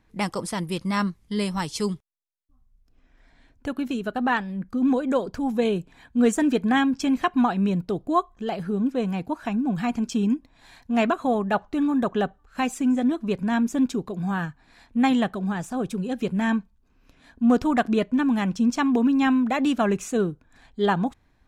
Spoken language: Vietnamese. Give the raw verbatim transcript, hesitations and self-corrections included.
Đảng Cộng sản Việt Nam Lê Hoài Trung. Thưa quý vị và các bạn, cứ mỗi độ thu về, người dân Việt Nam trên khắp mọi miền Tổ quốc lại hướng về ngày Quốc khánh mùng hai tháng chín. Ngày Bác Hồ đọc tuyên ngôn độc lập, khai sinh ra nước Việt Nam Dân chủ Cộng hòa, nay là Cộng hòa xã hội chủ nghĩa Việt Nam. Mùa thu đặc biệt năm một nghìn chín trăm bốn mươi lăm đã đi vào lịch sử, là mốc